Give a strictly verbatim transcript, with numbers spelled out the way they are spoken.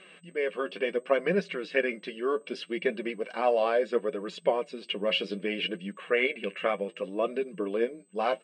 You may have heard today the Prime Minister is heading to Europe this weekend to meet with allies over the responses to Russia's invasion of Ukraine. He'll travel to London, Berlin, Latvia,